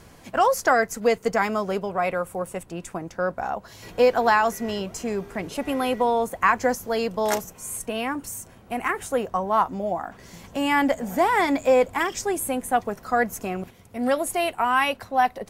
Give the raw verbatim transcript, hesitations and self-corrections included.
It all starts with the Dymo Label Writer four fifty Twin Turbo. It allows me to print shipping labels, address labels, stamps, and actually a lot more. And then it actually syncs up with CardScan. In real estate, I collect a